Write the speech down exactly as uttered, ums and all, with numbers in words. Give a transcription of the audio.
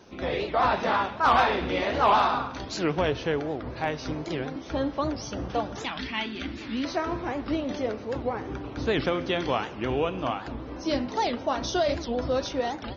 给大家拜年啦！智慧税务开新地人，春风行动笑开颜，鱼商环境减负管，税收监管有温暖，减退缓税组合拳。